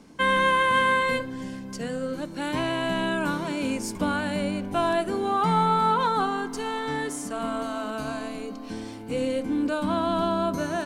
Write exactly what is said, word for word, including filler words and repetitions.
Till a pair I spied by the waterside, hidden dauber